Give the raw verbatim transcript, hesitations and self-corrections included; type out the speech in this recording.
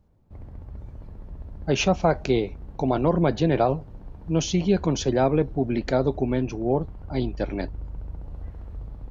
Això fa que, com a norma general, no sigui aconsellable publicar documents Word a Internet.